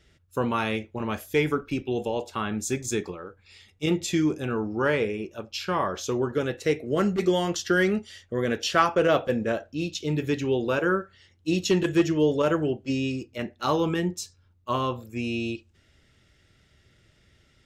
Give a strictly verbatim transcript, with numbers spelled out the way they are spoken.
from my one of my favorite people of all time, Zig Ziglar, into an array of char. So we're going to take one big long string and we're going to chop it up into each individual letter. Each individual letter will be an element of the